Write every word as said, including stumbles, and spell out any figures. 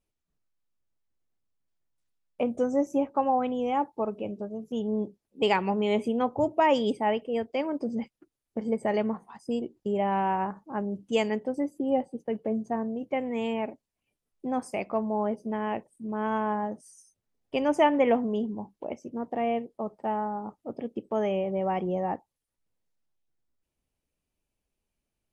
Entonces sí es como buena idea porque entonces si, digamos, mi vecino ocupa y sabe que yo tengo, entonces pues le sale más fácil ir a, a mi tienda. Entonces sí, así estoy pensando y tener, no sé, como snacks más, que no sean de los mismos, pues, sino traer otra, otro tipo de, de variedad.